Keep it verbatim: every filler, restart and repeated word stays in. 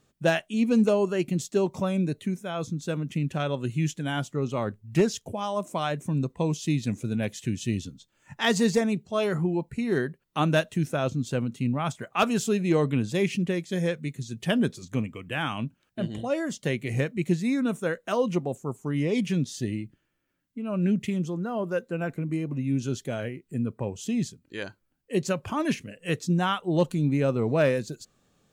that even though they can still claim the two thousand seventeen title, the Houston Astros are disqualified from the postseason for the next two seasons, as is any player who appeared on that two thousand seventeen roster. Obviously, the organization takes a hit because attendance is going to go down, and mm-hmm. players take a hit because even if they're eligible for free agency, you know, new teams will know that they're not going to be able to use this guy in the postseason. Yeah. It's a punishment. It's not looking the other way. As it's,